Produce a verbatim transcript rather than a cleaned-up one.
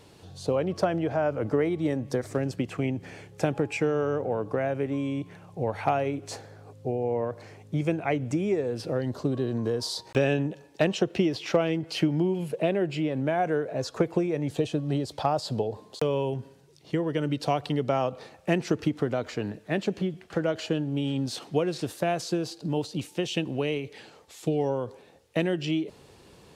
So anytime you have a gradient difference between temperature or gravity or height, or even ideas are included in this, then entropy is trying to move energy and matter as quickly and efficiently as possible. So here we're going to be talking about entropy production. Entropy production means what is the fastest, most efficient way for energy